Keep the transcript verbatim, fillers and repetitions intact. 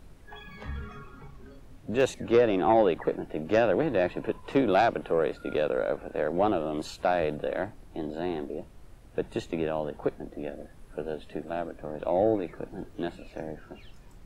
just getting all the equipment together. We had to actually put two laboratories together over there. One of them stayed there in Zambia, but just to get all the equipment together for those two laboratories, all the equipment necessary for